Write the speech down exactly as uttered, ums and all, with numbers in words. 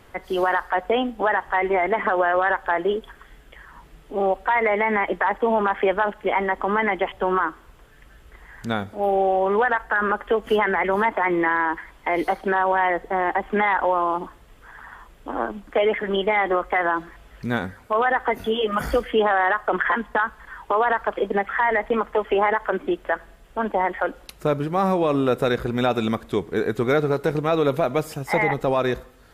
في ورقتين، ورقة لها وورقة لي، وقال لنا ابعثوهما في ظرف لأنكم ما نجحتما. نعم. والورقة مكتوب فيها معلومات عن الأسماء وأسماء وتاريخ الميلاد وكذا. نعم. وورقتي مكتوب فيها رقم خمسة، وورقة ابنة خالتي مكتوب فيها رقم ستة. وانتهى الحلم. طيب ما هو تاريخ الميلاد اللي مكتوب؟ انتوا قريتوا تاريخ الميلاد ولا بس حسيتوا انه تواريخ؟